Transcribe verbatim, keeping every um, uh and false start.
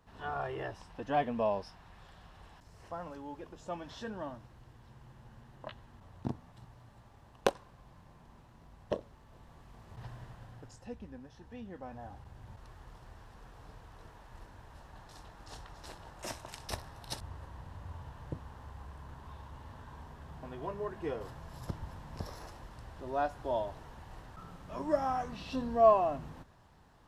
Ah, yes, the Dragon Balls. Finally, we'll get to summon Shenron. It's taking them. They should be here by now. Only one more to go. The last ball. Arise, Shenron!